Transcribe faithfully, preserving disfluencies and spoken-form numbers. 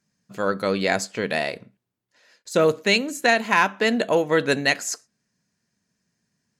Virgo yesterday. So things that happened over the next